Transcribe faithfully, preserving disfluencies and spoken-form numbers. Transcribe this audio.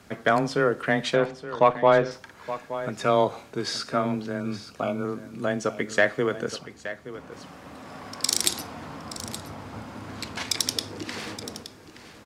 like balancer or crankshaft clockwise, clockwise until this until comes and line, lines up exactly with this one. Exactly with this one.